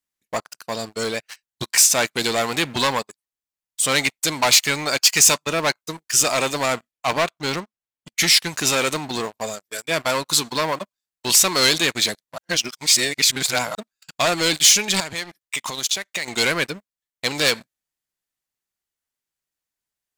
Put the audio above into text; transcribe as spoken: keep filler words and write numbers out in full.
Baktık falan böyle bu kız takip ediyorlar mı diye bulamadık. Sonra gittim başkalarının açık hesaplara baktım. Kızı aradım abi. Abartmıyorum. iki üç gün kızı aradım bulurum falan filan. Yani ben o kızı bulamadım. Bulsam öyle de yapacaktım. Arkadaş rıkmış diye geçebilir falan. Ama öyle düşününce abi hem konuşacakken göremedim. Hem de